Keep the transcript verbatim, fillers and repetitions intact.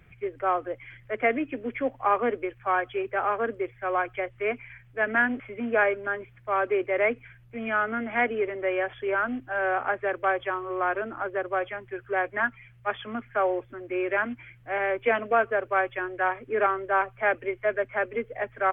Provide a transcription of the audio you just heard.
siz qaldı. Və təbii ki, bu çox ağır bir faciədir, ağır bir fəlakətdir və mən sizin yayımdan istifadə edərək dünyanın hər yerində yaşayan ə, Azərbaycanlıların, Azərbaycan türklərinə başımız sağ olsun deyirəm. Ə, Cənubi Azərbaycanda, İranda, Təbrizdə və Təbriz ətrafında